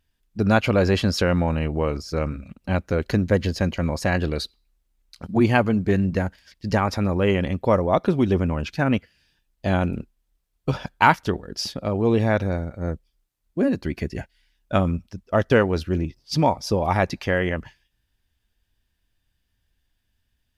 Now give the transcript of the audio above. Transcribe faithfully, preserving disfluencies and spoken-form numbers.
the naturalization ceremony was um, at the convention center in Los Angeles. We haven't been down to downtown L A in, in quite a while because we live in Orange County. And afterwards, uh, we only had a, a we had three kids. Yeah, um, the, our third was really small, so I had to carry him.